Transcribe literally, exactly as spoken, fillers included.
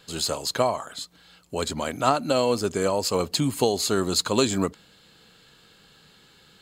or sells cars. What you might not know is that they also have two full-service collision repairs.